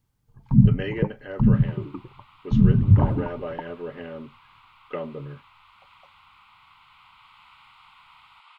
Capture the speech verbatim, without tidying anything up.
The Magen Avraham was written by Rabbi Avraham Gombener.